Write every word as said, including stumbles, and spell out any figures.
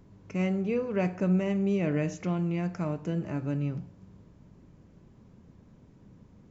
can you recommend me a restaurant near Carlton Avenue